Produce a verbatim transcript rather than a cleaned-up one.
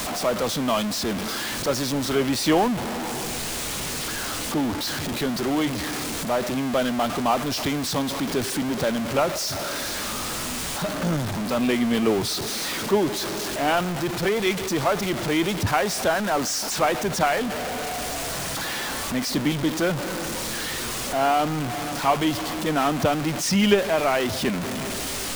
zweitausendneunzehn. Das ist unsere Vision. Gut, ihr könnt ruhig weiterhin bei den Bankomaten stehen, sonst bitte findet einen Platz. Und dann legen wir los. Gut, ähm, die Predigt, die heutige Predigt heißt dann als zweiter Teil, nächste Bild bitte, ähm, habe ich genannt dann die Ziele erreichen.